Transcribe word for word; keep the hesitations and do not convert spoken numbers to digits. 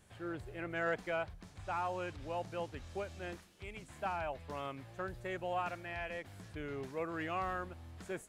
In America, solid, well-built equipment, any style from turntable automatics to rotary arm systems.